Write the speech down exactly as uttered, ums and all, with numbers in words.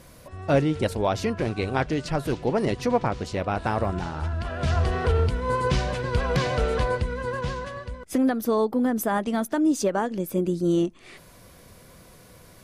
어리 계속 워싱턴에 아주 차수 고번에 주바파도 셔바 따로나 승남소 공감사 딩아스탐니 셰박 레센디히